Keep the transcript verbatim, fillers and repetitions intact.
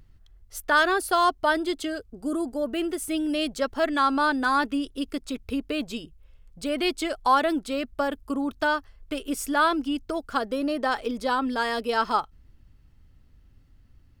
सतारां सौ पंज च, गुरु गोबिंद सिंह ने जफरनामा नांऽ दी इक चिट्ठी भेजी, जेह्‌दे च औरंगजेब पर क्रूरता ते इस्लाम गी धोखा देने दा इल्जाम लाया गेआ हा।